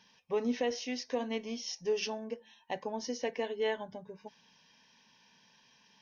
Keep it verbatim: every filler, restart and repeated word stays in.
Bonifacius Cornelis de Jonghe a commencé sa carrière en tant que fonctionnaire.